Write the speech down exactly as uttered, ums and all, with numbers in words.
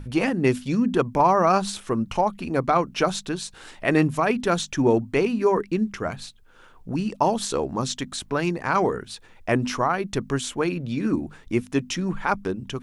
Again, if you debar us from talking about justice and invite us to obey your interest, we also must explain ours and try to persuade you if the two happen to